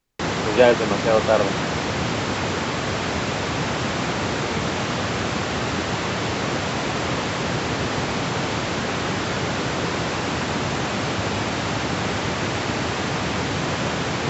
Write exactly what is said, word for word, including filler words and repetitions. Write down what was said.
Pues ya es demasiado tarde.